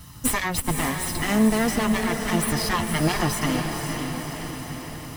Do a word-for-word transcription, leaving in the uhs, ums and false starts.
Deserves the best, and there's no better place to shop than Mothersbaugh.